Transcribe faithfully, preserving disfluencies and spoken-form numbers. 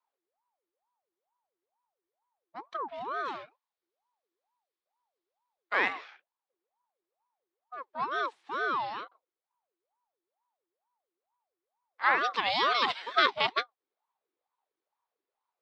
Increíble.